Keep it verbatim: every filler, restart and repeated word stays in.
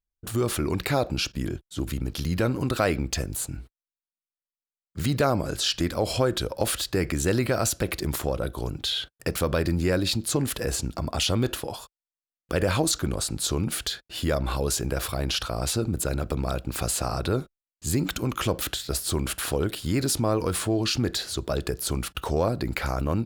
Würfel- und Kartenspiel sowie mit Liedern und Reigentänzen. Wie damals steht auch heute oft der gesellige Aspekt im Vordergrund, etwa bei den jährlichen Zunftessen am Aschermittwoch. Bei der Hausgenossenzunft, hier am Haus in der Freien Straße mit seiner bemalten Fassade, singt und klopft das Zunftvolk jedes Mal euphorisch mit, sobald der Zunftchor den Kanon